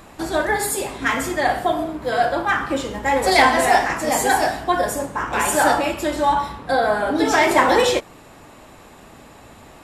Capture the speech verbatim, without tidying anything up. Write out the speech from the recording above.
说日系、韩系的风格的话，可以选择带着这两个色，这两个色或者是白色。OK， 所以说呃，对我来讲，我会选。